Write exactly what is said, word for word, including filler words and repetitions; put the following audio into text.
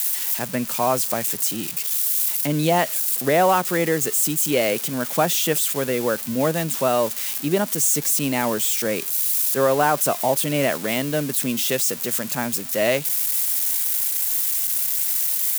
have been caused by fatigue. And yet, rail operators at C T A can request shifts where they work more than twelve, even up to sixteen hours straight. They're allowed to alternate at random between shifts at different times of day.